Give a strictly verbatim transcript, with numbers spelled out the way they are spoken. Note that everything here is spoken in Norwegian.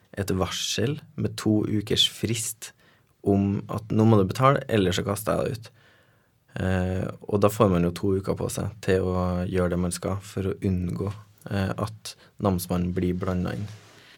et varsel med to ukers frist om at nå må du betale, eller så kaster jeg det ut. Eh, og da får man jo to uker på seg til å gjøre det man skal for å unngå eh, at namsmannen blir blandet inn.